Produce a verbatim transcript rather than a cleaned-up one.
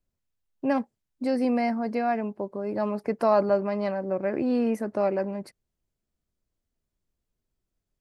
No, yo sí me dejo llevar un poco, digamos que todas las mañanas lo reviso, todas las noches.